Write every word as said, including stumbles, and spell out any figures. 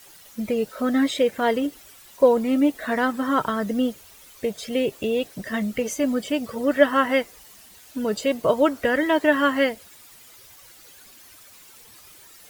देखो ना शेफाली, कोने में खड़ा वह आदमी पिछले एक घंटे से मुझे घूर रहा है। मुझे बहुत डर लग रहा है।